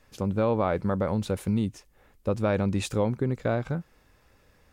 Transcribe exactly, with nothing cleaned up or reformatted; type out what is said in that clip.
Als het wel waait, maar bij ons even niet, dat wij dan die stroom kunnen krijgen.